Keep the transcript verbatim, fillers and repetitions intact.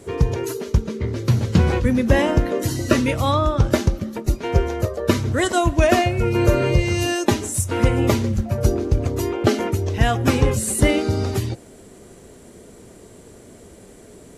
Bring me back, bring me on, breathe away this pain. Help me sing.